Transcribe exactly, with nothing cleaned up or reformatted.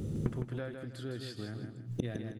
Popüler kültürü aşılıyor. Yani